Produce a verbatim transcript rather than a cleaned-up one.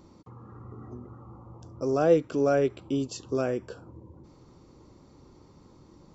Like, like, eat, like.